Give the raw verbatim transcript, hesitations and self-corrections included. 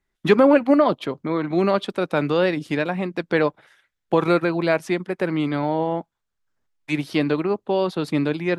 Yo me vuelvo un ocho, me vuelvo un ocho tratando de dirigir a la gente, pero por lo regular siempre termino dirigiendo grupos o siendo el líder